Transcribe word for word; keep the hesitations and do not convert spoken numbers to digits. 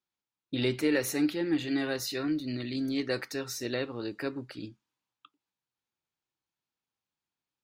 Il était la cinquième génération d'une lignée d'acteurs célèbres de kabuki.